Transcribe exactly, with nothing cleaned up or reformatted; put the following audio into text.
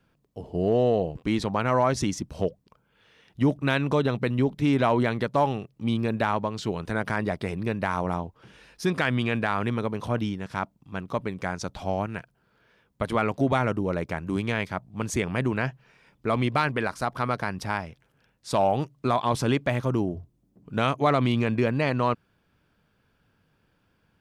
โอ้โหปีสองพันห้าร้อยสี่สิบหกยุคนั้นก็ยังเป็นยุคที่เรายังจะต้องมีเงินดาวบางส่วนธนาคารอยากจะเห็นเงินดาวเราซึ่งการมีเงินดาวนี่มันก็เป็นข้อดีนะครับมันก็เป็นการสะท้อนอ่ะปัจจุบันเรากู้บ้านเราดูอะไรกันดูง่ายๆครับมันเสี่ยงไหมดูนะเรามีบ้านเป็นหลักทรัพย์ค้ำประกันใช่สองเราเอาสลิปไปให้เขาดูนะว่าเรามีเงินเดือนแน่นอน